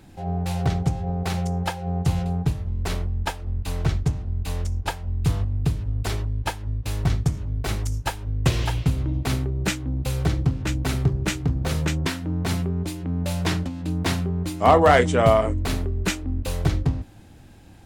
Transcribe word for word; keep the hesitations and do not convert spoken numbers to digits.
All right, y'all.